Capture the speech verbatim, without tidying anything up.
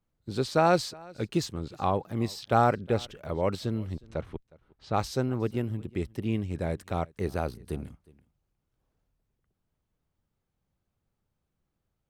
زٕساس أکس منٛز آو أمِس سٹار ڈسٹ ایوارڈزن ہٕنٛدِ طرفہٕ ساسن ؤرۍیَن ہُنٛد بہتریٖن ہِدایت کار اعزاز دِنہٕ۔